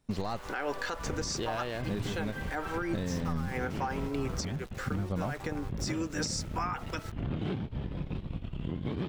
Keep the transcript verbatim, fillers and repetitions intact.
And I will cut to the spot yeah, yeah. each and every time if I need to, to prove that I can do this spot with...